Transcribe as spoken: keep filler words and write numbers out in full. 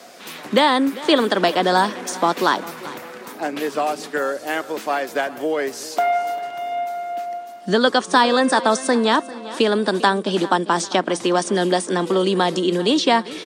Dan film terbaik adalah Spotlight. And this Oscar amplifies that voice. The Look of Silence atau Senyap, film tentang kehidupan pasca peristiwa seribu sembilan ratus enam puluh lima di Indonesia,